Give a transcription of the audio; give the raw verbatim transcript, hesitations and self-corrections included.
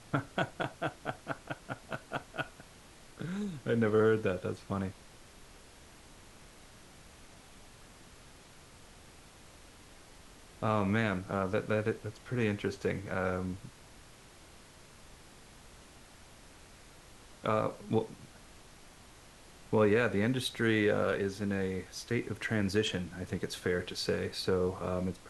I never heard that. That's funny. Oh man, uh, that that that's pretty interesting. Um, uh, well, well, yeah, the industry uh, is in a state of transition. I think it's fair to say. So um, it's